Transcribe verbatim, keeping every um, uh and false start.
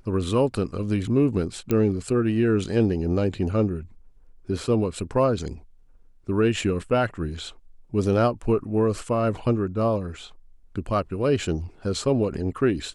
the resultant of these movements during the thirty years ending in nineteen hundred, is somewhat surprising. The ratio of factories, with an output worth five hundred dollars, to population has somewhat increased.